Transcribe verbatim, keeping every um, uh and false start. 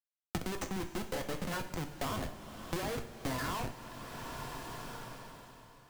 people, they cannot be done right now.